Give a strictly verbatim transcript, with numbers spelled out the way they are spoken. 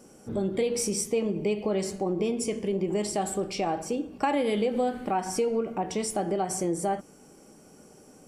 întreg sistem de corespondențe prin diverse asociații care relevă traseul acesta de la senzație.